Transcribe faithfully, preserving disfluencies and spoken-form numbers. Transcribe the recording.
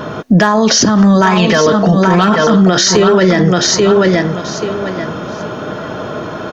d'alça amb l'aire la cúpula amb la seua llantor.